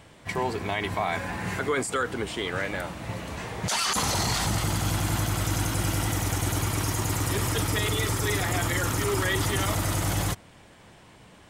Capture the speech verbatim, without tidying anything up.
Controls at ninety-five. I'll go ahead and start the machine right now. Instantaneously, I have air-fuel ratio.